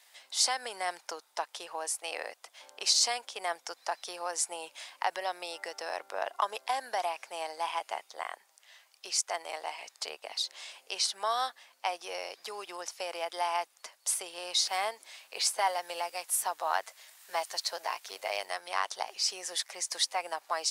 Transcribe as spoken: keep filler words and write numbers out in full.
Semmi nem tudta kihozni őt, és senki nem tudta kihozni ebből a mély gödörből, ami embereknél lehetetlen, Istennél lehetséges. És ma egy gyógyult férjed lehet pszichésen, és szellemileg egy szabad, mert a csodák ideje nem járt le, és Jézus Krisztus tegnap, ma is